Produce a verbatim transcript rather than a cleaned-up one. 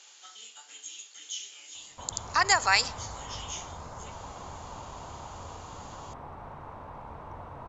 А давай